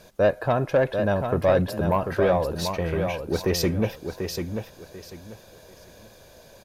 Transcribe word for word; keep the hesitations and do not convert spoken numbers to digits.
That contract that now contract provides the now Montreal, provides Exchange, the Montreal Exchange with a significant with a significant with a significant